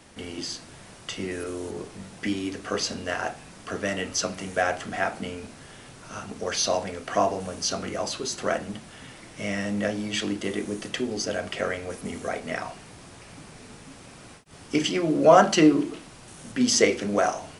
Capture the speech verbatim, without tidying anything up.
to be the person that prevented something bad from happening um, or solving a problem when somebody else was threatened. And I usually did it with the tools that I'm carrying with me right now. If you want to be safe and well,